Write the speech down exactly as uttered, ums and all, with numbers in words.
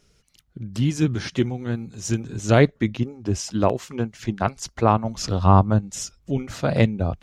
Diese Bestimmungen sind seit Beginn des laufenden Finanzplanungsrahmens unverändert.